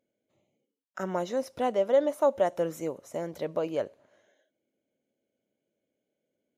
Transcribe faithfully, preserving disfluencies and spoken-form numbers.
Am ajuns prea devreme sau prea târziu?" se întrebă el.